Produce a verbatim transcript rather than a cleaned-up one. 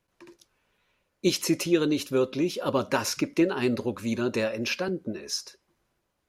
Ich zitiere nicht wörtlich, aber das gibt den Eindruck wieder, der entstanden ist.